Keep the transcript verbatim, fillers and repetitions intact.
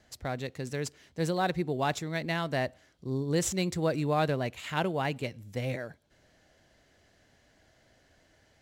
project, because there's there's a lot of people watching right now that listening to what you are, they're like, how do I get there?